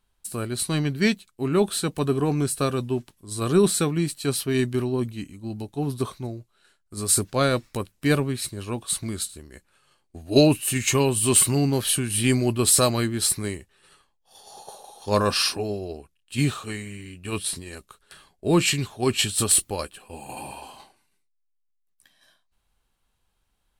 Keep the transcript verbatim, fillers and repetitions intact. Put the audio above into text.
Лесной медведь улегся под огромный старый дуб, зарылся в листья своей берлоги и глубоко вздохнул, засыпая под первый снежок с мыслями. «Вот сейчас засну на всю зиму до самой весны. Хорошо, тихо идет снег. Очень хочется спать. О!»